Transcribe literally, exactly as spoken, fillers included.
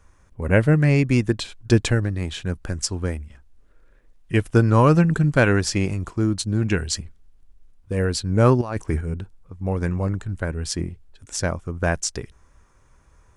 Whatever may be the determination of Pennsylvania, if the Northern Confederacy includes New Jersey, there is no likelihood of more than one Confederacy to the south of that state.